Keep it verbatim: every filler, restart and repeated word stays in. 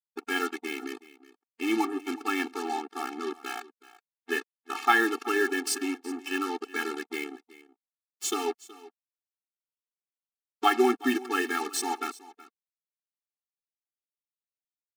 the better the game is. Anyone who's been playing for a long time knows that. That the higher the player density, in general, the better the game. So, by going free to play, that would solve that.